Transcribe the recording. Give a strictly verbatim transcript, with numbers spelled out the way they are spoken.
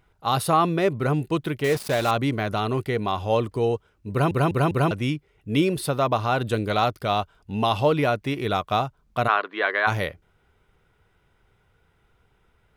आसाम में ब्रह्मपुत्र के सैलाबी मैदानों के माहौल को ब्रह्म ब्रह्म ब्रह्म ब्रह्म नदी नीम सदाबहार जंगलात का माहौलियाती इलाक़ा क़रार दिया गया है।